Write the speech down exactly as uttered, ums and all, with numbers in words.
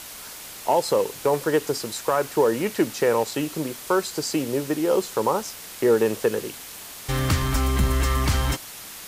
Also, don't forget to subscribe to our YouTube channel so you can be first to see new videos from us here at Infinity.